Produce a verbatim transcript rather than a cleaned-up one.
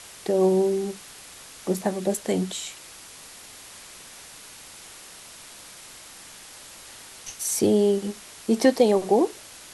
Então, gostava bastante. Sim. E tu tem algum?